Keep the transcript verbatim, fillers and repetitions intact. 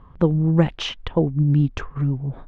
the wretch told me true.